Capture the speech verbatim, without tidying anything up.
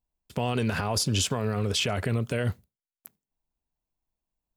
spawn in the house and just run around with a shotgun up there.